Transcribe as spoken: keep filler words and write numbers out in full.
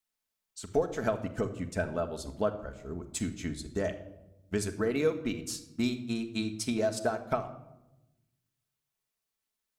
Support your healthy C O Q ten levels and blood pressure with two chews a day. Visit Radio Beets, B E E T S dot com.